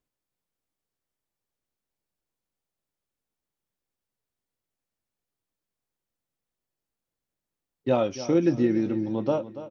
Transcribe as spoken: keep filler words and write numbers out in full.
Ya şöyle diyebilirim buna da.